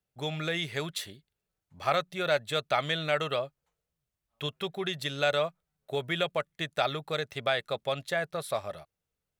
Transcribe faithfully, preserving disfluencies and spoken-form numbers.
ଗୁମ୍‌ଲୈ ହେଉଛି ଭାରତୀୟ ରାଜ୍ୟ ତାମିଲନାଡୁର ତୂତୁକୁଡି ଜିଲ୍ଲାର କୋବିଲପଟ୍ଟୀ ତାଲୁକରେ ଥିବା ଏକ ପଞ୍ଚାୟତ ସହର ।